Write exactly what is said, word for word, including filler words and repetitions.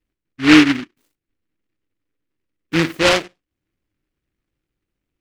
Oui, oui. Une fois,